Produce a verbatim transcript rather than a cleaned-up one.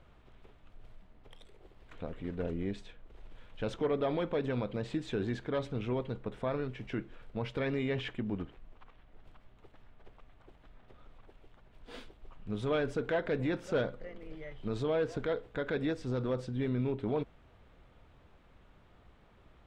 Так, еда есть. Сейчас скоро домой пойдем относить все. Здесь красных животных подфармим чуть-чуть. Может, тройные ящики будут. Называется «Как одеться». Называется «Как, как одеться за двадцать две минуты». Вон.